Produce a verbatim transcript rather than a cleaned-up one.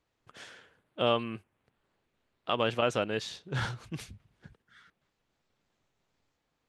Ähm, aber ich weiß ja nicht.